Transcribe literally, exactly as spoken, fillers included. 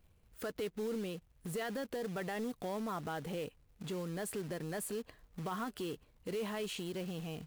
فتح پور میں زیادہ تر بڈانی قوم آباد ہے جو نسل در نسل وہاں کے رہائشی رہے ہیں۔